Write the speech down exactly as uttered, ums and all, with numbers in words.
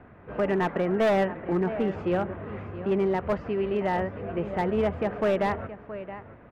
fueron a aprender un oficio, tienen la posibilidad de salir hacia afuera